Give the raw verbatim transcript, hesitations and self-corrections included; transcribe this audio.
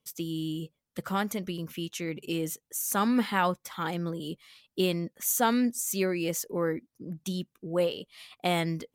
the the content being featured is somehow timely in some serious or deep way. And